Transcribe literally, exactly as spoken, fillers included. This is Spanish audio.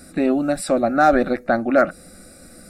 de una sola nave rectangular.